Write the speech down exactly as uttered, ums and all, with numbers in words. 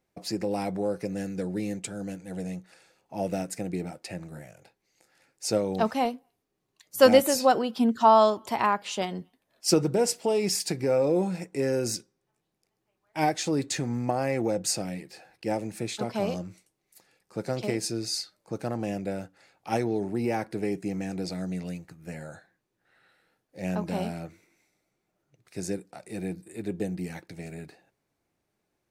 the lab work, and then the reinterment and everything, all that's going to be about ten grand. So, okay. So this is what we can call to action. So the best place to go is actually to my website, gavin fish dot com. Okay. Click on okay. cases, click on Amanda. I will reactivate the Amanda's Army link there. And, okay. uh, because it, it had, it had been deactivated.